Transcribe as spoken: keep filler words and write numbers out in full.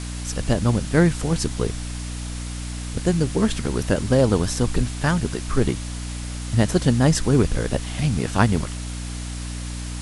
said that moment very forcibly. But then the worst of it was that Layla was so confoundedly pretty, and had such a nice way with her that hang me if I knew it.